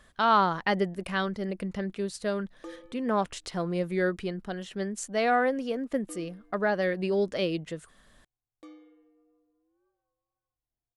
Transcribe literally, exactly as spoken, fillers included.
Ah, added the Count in a contemptuous tone, do not tell me of European punishments. They are in the infancy, or rather the old age of